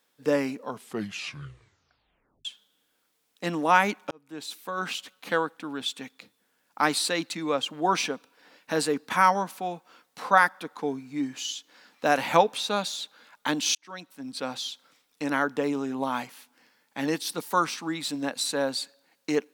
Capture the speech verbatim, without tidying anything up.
they are facing. In light of this first characteristic, I say to us, worship has a powerful, practical use that helps us and strengthens us in our daily life. And it's the first reason that says it